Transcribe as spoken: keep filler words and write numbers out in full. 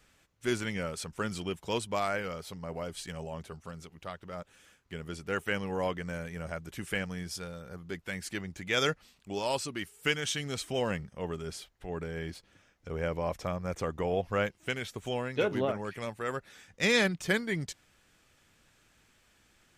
visiting uh, some friends who live close by, uh, some of my wife's, you know, long-term friends that we talked about. Going to visit their family. We're all going to, you know, have the two families uh, have a big Thanksgiving together. We'll also be finishing this flooring over this four days that we have off, Tom. That's our goal, right? Finish the flooring Good that we've luck. been working on forever. And tending to